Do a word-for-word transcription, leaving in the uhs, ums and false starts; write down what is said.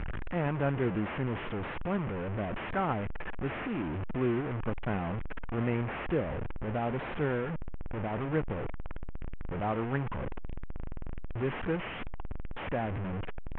and under the sinister splendor of that sky, the sea, blue and profound, remained still, without a stir, without a ripple, without a wrinkle. Viscous, stagnant,